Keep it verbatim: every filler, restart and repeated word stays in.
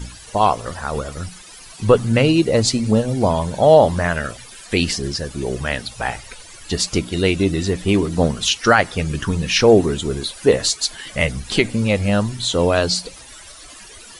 father, however, but made as he went along all manner of faces at the old man's back, gesticulated as if he were going to strike him between the shoulders with his fists, and kicking at him so as to